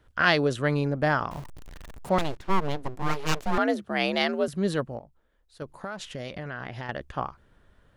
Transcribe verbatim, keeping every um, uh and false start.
I was ringing the bell. Corny told me the boy had flu on his brain and was miserable, so Crossjay and I had a talk.